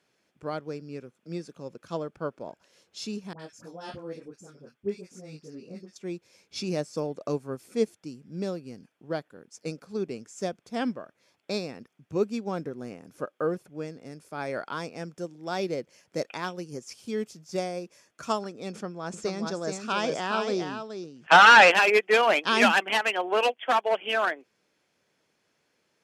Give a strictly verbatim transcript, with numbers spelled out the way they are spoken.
Broadway mu- musical, The Color Purple. She has collaborated with some of the biggest names in the industry. She has sold over fifty million records, including September and Boogie Wonderland for Earth, Wind, and Fire. I am delighted that Allie is here today, calling in from Los, from Angeles. Los Angeles. Hi, Allie. Hi, Allie. Hi, how you doing? I'm, you know, I'm having a little trouble hearing.